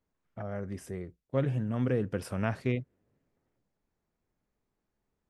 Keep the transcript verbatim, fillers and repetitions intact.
A ver, dice, ¿cuál es el nombre del personaje?